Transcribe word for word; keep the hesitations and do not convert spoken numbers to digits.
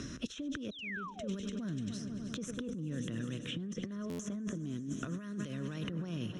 It should be attended to at once. Just give me your directions and I will send the men around there right away.